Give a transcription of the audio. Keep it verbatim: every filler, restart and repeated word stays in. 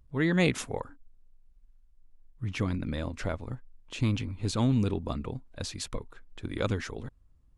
What are you made for?" rejoined the male traveler, changing his own little bundle as he spoke to the other shoulder.